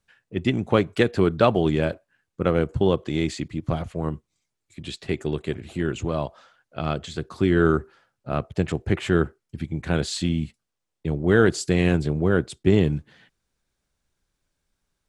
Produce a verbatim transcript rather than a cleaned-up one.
It didn't quite get to a double yet, but if I pull up the A C P platform, you can just take a look at it here as well. Uh, just a clear uh, potential picture. If you can kind of see, you know, where it stands and where it's been.